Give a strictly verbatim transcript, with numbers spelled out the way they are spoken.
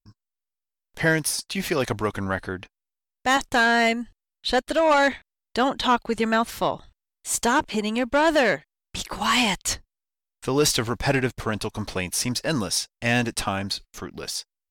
Parents, do you feel like a broken record? Bath time. Shut the door. Don't talk with your mouth full. Stop hitting your brother. Be quiet. The list of repetitive parental complaints seems endless and at times fruitless.